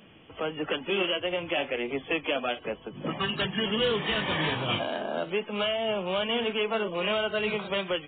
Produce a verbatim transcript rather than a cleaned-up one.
पर जो कंफ्यूज हो जाता है कि हम क्या करें, किससे क्या बात कर सकते हैं। तो तुम कंफ्यूज हुए हो क्या कर लिया? अभी तो मैं हुआ नहीं, लेकिन एक बार होने वाला था, लेकिन मैं